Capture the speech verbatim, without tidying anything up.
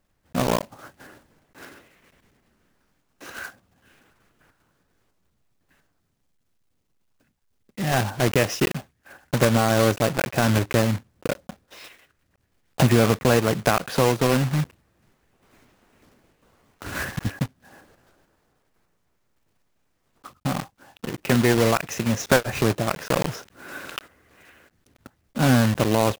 Oh well. Yeah, I guess you. I don't know. I always like that kind of game. But have you ever played like Dark Souls or anything? Oh, it can be relaxing, especially Dark Souls. And the lore's